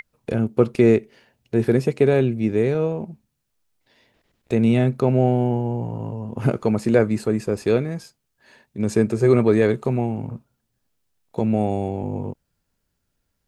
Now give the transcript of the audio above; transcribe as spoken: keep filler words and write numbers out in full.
eh, porque la diferencia es que era el video, tenían como, como así las visualizaciones, y no sé, entonces uno podía ver como, como